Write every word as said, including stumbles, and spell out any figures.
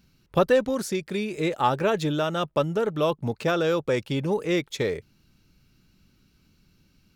ફતેહપુર સિકરી એ આગ્રા જિલ્લાના પંદર બ્લોક મુખ્યાલયો પૈકીનું એક છે.